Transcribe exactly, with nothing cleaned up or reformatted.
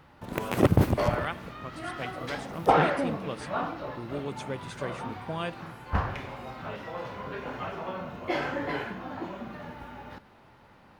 Participating restaurants eighteen plus. Rewards registration required.